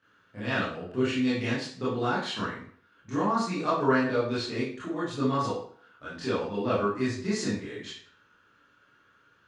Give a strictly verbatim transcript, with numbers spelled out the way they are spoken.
An animal pushing against the black string draws the upper end of the stake towards the muzzle until the lever is disengaged.